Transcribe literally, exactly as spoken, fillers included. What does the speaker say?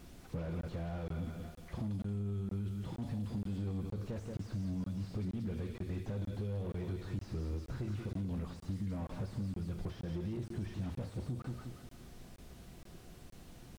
Voilà, donc il y a trente-deux, trente et trente-deux podcasts qui sont disponibles avec des tas d'auteurs et d'autrices très différents dans leur style, leur façon d'approcher la B D. Ce que je tiens à faire surtout,